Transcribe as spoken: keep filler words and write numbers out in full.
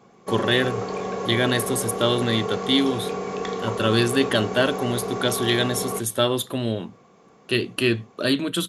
correr, llegan a estos estados meditativos, a través de cantar, como es tu caso, llegan a esos estados como que, que hay muchos